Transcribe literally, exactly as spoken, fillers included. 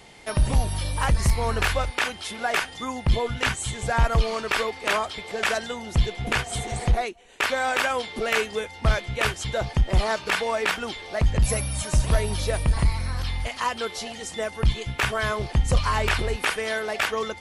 Boo, I just wanna fuck with you like rude polices. I don't want a broken heart because I lose the pieces. Hey, girl, don't play with my gangster and have the boy blue like a Texas Ranger. And I know cheaters never get crowned, so I play fair like roller